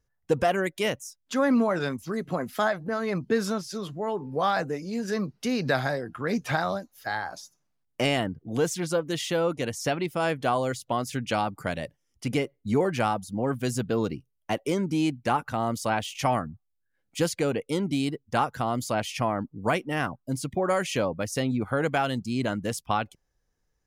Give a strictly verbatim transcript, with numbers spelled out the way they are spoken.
the better it gets. Join more than three point five million businesses worldwide that use Indeed to hire great talent fast. And listeners of this show get a seventy-five dollars sponsored job credit to get your jobs more visibility at Indeed.com slash charm. Just go to Indeed.com slash charm right now and support our show by saying you heard about Indeed on this podcast.